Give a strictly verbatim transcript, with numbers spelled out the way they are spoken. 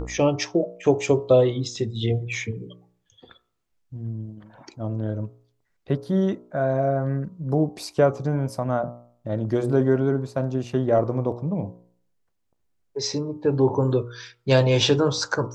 Şu an çok çok çok daha iyi hissedeceğimi düşünüyorum. Hmm, anlıyorum. Peki em, bu psikiyatrinin sana yani gözle görülür bir sence şey yardımı dokundu mu? Kesinlikle dokundu. Yani yaşadığım sıkıntı